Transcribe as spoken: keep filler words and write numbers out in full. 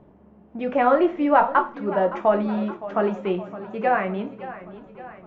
you can only fill up up to the trolley trolley space you get what I mean